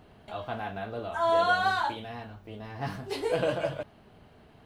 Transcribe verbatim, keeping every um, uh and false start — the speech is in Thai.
เอาขนาดนั้นเลยเหรอเดี๋ยวปีหน้าเนาะปีหน้า